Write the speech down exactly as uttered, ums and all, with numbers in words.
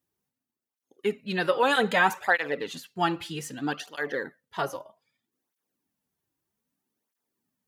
it, you know, the oil and gas part of it is just one piece in a much larger puzzle.